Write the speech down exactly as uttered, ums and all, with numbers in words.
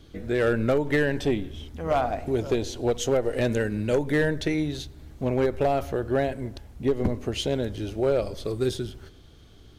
There are no guarantees right. with this whatsoever, and there are no guarantees when we apply for a grant and give them a percentage as well. So this is